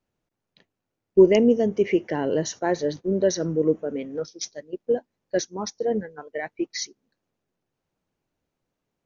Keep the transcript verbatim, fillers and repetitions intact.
Podem identificar les fases d'un desenvolupament no sostenible que es mostren en el gràfic cinc.